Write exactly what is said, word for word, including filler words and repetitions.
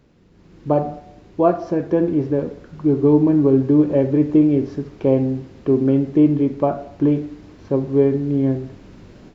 but what's certain is the government will do everything its can to maintain Republic